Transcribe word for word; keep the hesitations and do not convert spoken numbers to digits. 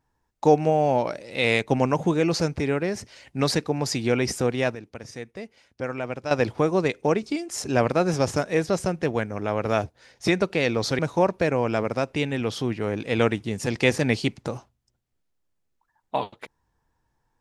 Como, eh, como no jugué los anteriores, no sé cómo siguió la historia del presente, pero la verdad, el juego de Origins, la verdad es bastante, es bastante bueno, la verdad. Siento que los Ori- mejor, pero la verdad tiene lo suyo, el, el Origins, el que es en Egipto. Ok.